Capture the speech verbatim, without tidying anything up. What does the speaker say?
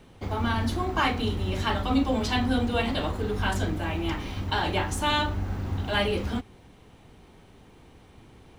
ประมาณช่วงปลายปีนี้ค่ะแล้วก็มีโปรโมชั่นเพิ่มด้วยถ้าเกิดว่าคุณลูกค้าสนใจเนี่ยอยากทราบรายละเอียดเพิ่ม